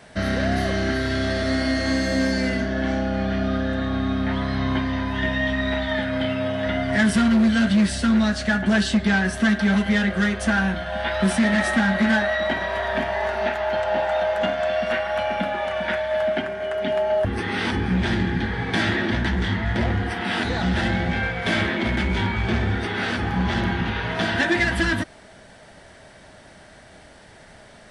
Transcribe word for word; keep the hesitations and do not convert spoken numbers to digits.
Arizona, we love you so much. God bless you guys. Thank you. I hope you had a great time. We'll see you next time. Good night.